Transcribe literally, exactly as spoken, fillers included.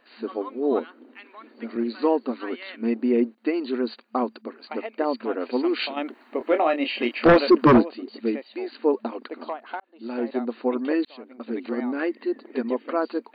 civil war. The result of which may be a dangerous outburst of counter-revolution. Time, but when I initially tried possibility of a peaceful outcome lies in the formation of a united democratic